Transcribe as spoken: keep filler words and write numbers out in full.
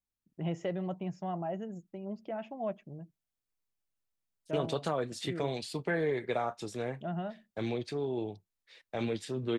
recebem uma atenção a mais, eles tem uns que acham ótimo, né? Não, Então, total, eles ficam curioso. super gratos, né? Aham. É muito, é muito doido